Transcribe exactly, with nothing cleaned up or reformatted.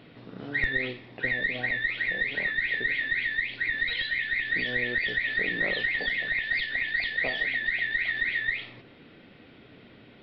I really don't like to want to move this another point.